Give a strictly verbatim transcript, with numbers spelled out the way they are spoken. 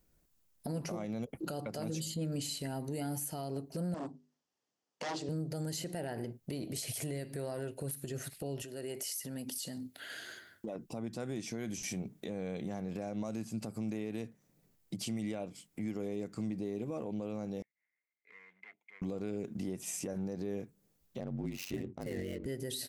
Ama çok Aynen öyle. gaddar Dikkatimi bir çek. şeymiş ya bu, yani sağlıklı mı? Gerçi bunu danışıp herhalde bir, bir şekilde yapıyorlardır koskoca futbolcuları yetiştirmek için. Ya tabii tabii, şöyle düşün. Ee, yani Real Madrid'in takım değeri iki milyar euroya yakın bir değeri var. Onların hani doktorları, diyetisyenleri, yani bu işi hani Seviyededir.